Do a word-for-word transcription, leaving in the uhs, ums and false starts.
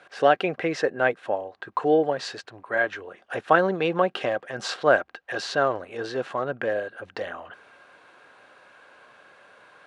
slacking pace at nightfall to cool my system gradually. I finally made my camp and slept as soundly as if on a bed of down.